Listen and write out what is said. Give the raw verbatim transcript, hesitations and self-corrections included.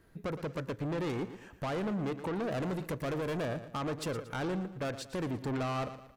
படுத்தப்பட்ட பின்னரே பயணம் மேற்கொள்ள அனுமதிக்கப்படுவர் என அமைச்சர் அலன் டட்ஜ் தெரிவித்துள்ளார்.